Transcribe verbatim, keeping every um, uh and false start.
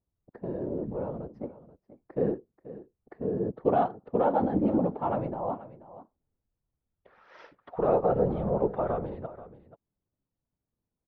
그 뭐라 그러지? 그, 그, 그 돌아 돌아가는 힘으로 바람이 나와? 바람이 나와? 돌아가는 힘으로 바람이 나.